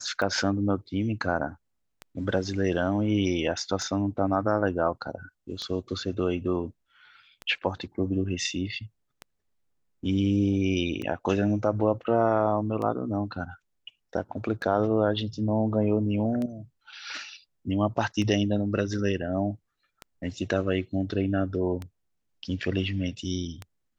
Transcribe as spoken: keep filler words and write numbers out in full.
classificação do meu time, cara, no Brasileirão e a situação não tá nada legal, cara. Eu sou torcedor aí do Esporte Clube do Recife e a coisa não tá boa para o meu lado não, cara. Tá complicado, a gente não ganhou nenhum, nenhuma partida ainda no Brasileirão. A gente tava aí com um treinador que infelizmente